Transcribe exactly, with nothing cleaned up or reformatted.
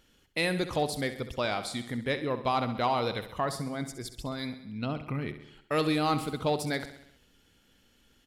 and the Colts make the playoffs. You can bet your bottom dollar that if Carson Wentz is playing not great early on for the Colts next